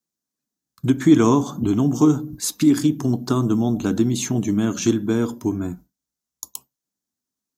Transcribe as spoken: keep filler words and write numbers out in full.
Depuis lors, de nombreux spiripontains demandent la démission du maire Gilbert Baumet.